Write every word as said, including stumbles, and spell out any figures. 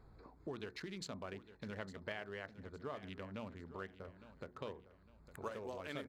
Or they're treating somebody and they're having a bad reaction to the drug, and you don't know until you break the, the code. Right. Well, and it,